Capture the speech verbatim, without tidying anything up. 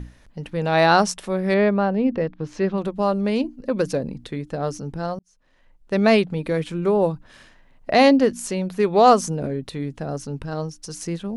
And when I asked for her money that was settled upon me, it was only two thousand pounds. They made me go to law, and it seemed there was no two thousand pounds to settle.